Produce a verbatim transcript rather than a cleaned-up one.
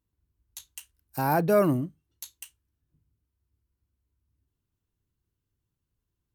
àádọ́rùn-ún